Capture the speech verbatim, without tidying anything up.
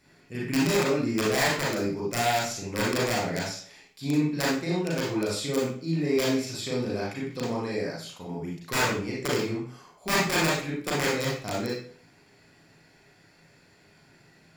El primero, liderado por la diputada Zenobia Vargas, quien plantea una regulación y legalización de las criptomonedas como Bitcoin y Ethereum, junto a la criptomoneda estable